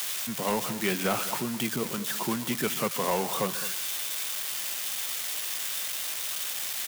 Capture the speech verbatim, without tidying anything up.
brauchen wir sachkundige und kundige Verbraucher.